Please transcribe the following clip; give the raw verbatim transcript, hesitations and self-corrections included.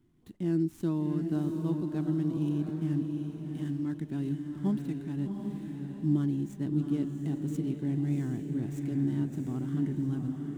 And so the local government aid and, and market value homestead credit monies that we get at the city of Grand Marais are at risk, and that's about one hundred eleven